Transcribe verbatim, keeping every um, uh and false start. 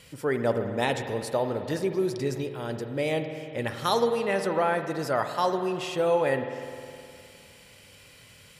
For another magical installment of Disney Blues, Disney On Demand. And Halloween has arrived. It is our Halloween show, and